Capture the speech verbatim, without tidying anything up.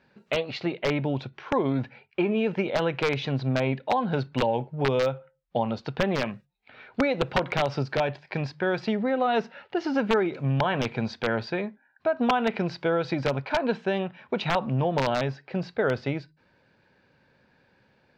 actually able to prove any of the allegations made on his blog were honest opinion. We at the Podcaster's Guide to the Conspiracy realise this is a very minor conspiracy, but minor conspiracies are the kind of thing which help normalise conspiracies.